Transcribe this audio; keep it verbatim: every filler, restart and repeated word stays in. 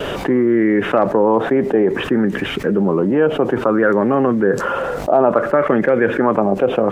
ότι θα προωθείται η επιστήμη της εντομολογίας, ότι θα διαργωνώνονται ανατακτά χρονικά διαστήματα ανά τέσσερα